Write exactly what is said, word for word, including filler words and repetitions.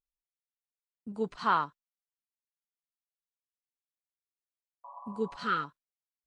गुफा गुफा